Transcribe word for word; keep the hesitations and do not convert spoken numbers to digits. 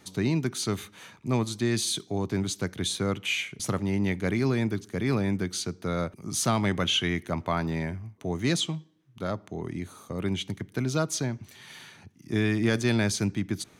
индексов. Ну вот здесь от Investec Research сравнение Gorilla Index. Gorilla Index — это самые большие компании по весу, да, по их рыночной капитализации. И отдельно эс энд пи пятьсот.